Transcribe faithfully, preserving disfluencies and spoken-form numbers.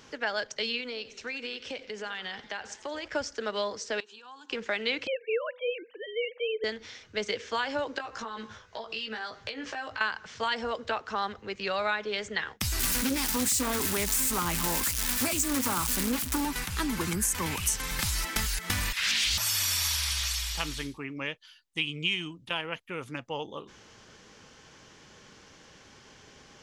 developed a unique three D kit designer that's fully customable, so if you're looking for a new kit for your team for the new season, visit flyhawk dot com or email info at flyhawk dot com with your ideas now. The Netball Show with Flyhawk, raising the bar for netball and women's sport. Tamsin Greenway, the new director of netball.